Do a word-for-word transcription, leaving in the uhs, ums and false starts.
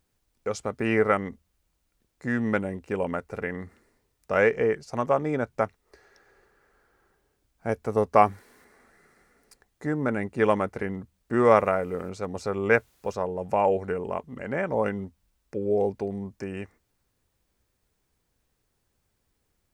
jos mä piirrän kymmenen kilometrin, tai ei, ei, sanotaan niin, että, että tota, kymmenen kilometrin pyöräilyyn semmoisen lepposalla vauhdilla menee noin puoli tuntia.